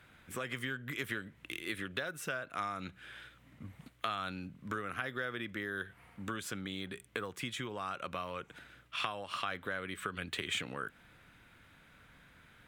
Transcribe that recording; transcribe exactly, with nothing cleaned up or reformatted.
It's like if you're if you're if you're dead set on on brewing high gravity beer, brew some mead. It'll teach you a lot about how high gravity fermentation works.